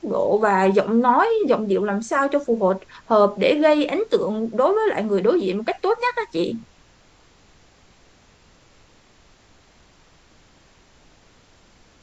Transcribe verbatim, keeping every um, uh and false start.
Độ và giọng nói, giọng điệu làm sao cho phù hợp hợp để gây ấn tượng đối với lại người đối diện một cách tốt nhất đó chị.